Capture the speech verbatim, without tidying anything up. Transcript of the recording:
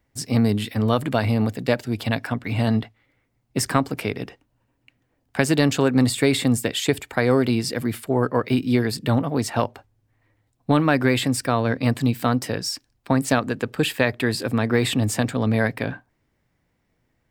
image and loved by him with a depth we cannot comprehend, is complicated. Presidential administrations that shift priorities every four or eight years don't always help. One migration scholar, Anthony Fontes, points out that the push factors of migration in Central America